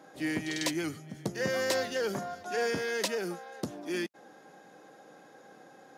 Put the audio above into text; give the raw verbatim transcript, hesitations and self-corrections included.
Yeah, yeah, yeah, yeah, yeah, yeah, yeah.